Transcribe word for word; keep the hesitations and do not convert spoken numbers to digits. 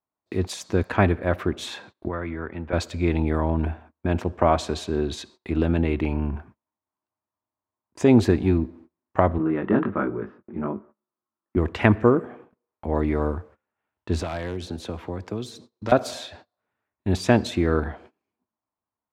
It's the kind of efforts where you're investigating your own mental processes, eliminating things that you probably identify with, you know, your temper or your desires and so forth. Those, that's in a sense your